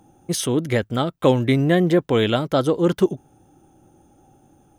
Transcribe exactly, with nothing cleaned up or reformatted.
सोद घेतना कौंडिन्यान जें पळयलां ताचो अर्थ उक्